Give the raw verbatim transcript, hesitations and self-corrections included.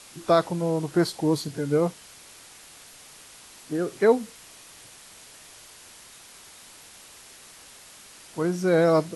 um taco no, no pescoço, entendeu? Eu, eu... Pois é, ela,